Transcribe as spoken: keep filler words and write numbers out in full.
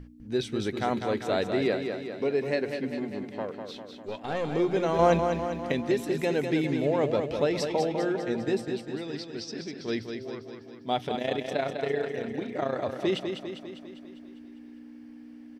This was a complex idea, but it had a few moving parts. Well, I am moving on, and this is going to be more of a placeholder, and this is really specifically for my fanatics out there, and we are officially...